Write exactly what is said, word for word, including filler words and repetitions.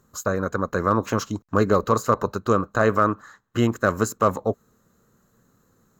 powstaje na temat Tajwanu, książki mojego autorstwa pod tytułem Tajwan, piękna wyspa w oku